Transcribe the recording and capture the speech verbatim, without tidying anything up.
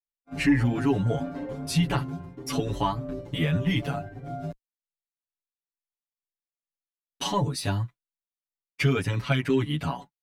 是乳肉末、鸡蛋、葱花、盐粒等。泡虾，浙江台州一道